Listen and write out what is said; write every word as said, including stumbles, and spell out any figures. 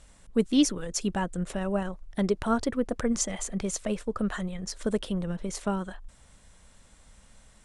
With these words he bade them farewell, and departed with the princess and his faithful companions for the kingdom of his father.